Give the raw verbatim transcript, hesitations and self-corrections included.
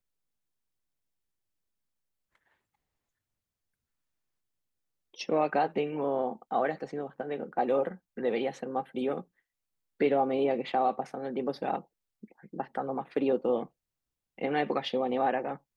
Yo acá tengo, ahora está haciendo bastante calor, debería ser más frío, pero a medida que ya va pasando el tiempo se va, va estando más frío todo. En una época llegó a nevar acá.